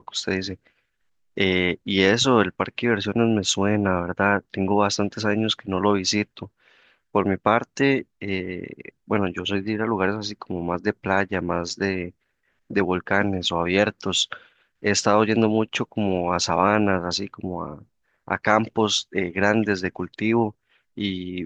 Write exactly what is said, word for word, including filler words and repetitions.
que usted dice. Eh, y eso, el parque de diversiones me suena, ¿verdad? Tengo bastantes años que no lo visito. Por mi parte, eh, bueno, yo soy de ir a lugares así como más de playa, más de, de volcanes o abiertos. He estado yendo mucho como a sabanas, así como a, a campos eh, grandes de cultivo y